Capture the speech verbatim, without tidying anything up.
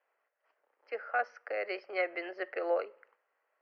техасская резня бензопилой